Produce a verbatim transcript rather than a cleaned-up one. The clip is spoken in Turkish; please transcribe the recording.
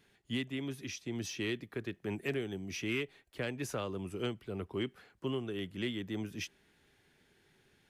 Yediğimiz içtiğimiz şeye dikkat etmenin en önemli şeyi kendi sağlığımızı ön plana koyup bununla ilgili yediğimiz iç